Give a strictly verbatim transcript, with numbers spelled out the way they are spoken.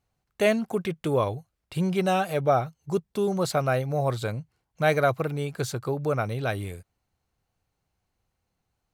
तेनकुटिट्टुआव धींगिना एबा गुट्टू मोसानाय महरजों नायग्राफोरनि गोसोखौ बोनानै लायो।